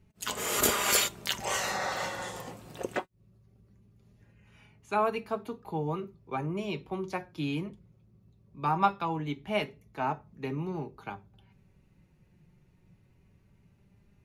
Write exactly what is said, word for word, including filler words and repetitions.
สวัสดีครับทุกคนวันนี้ผมจะกินมาม่าเกาหลีเผ็ดกับเดมูครับ